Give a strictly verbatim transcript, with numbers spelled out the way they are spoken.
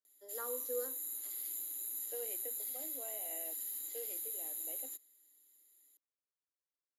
Lâu chưa? Tôi thì tôi cũng mới qua à. Tôi thì đi làm bảy cấp